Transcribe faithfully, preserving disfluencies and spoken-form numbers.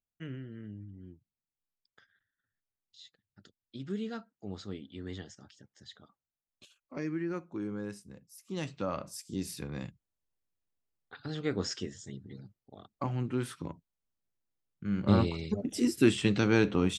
うんうんうんうん。確かに。あと、いぶりがっこもすごい有名じゃないですか、秋田って確か。あ、いぶりがっこ有名ですね。好きな人は好きですよね。私も結構好きですね、いぶりがっこは。あ、本当ですか。うん。あの、マッええ、カーチーズと一緒に食べると美味